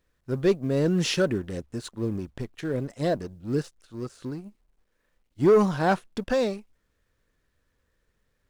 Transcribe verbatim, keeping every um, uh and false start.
The big man shuddered at this gloomy picture, and added listlessly, "You'll have to pay."